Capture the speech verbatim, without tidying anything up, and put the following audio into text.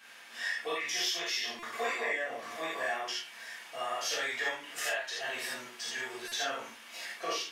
Well, you just switch it completely in or completely out, uh, so you don't affect anything to do with the tone. Because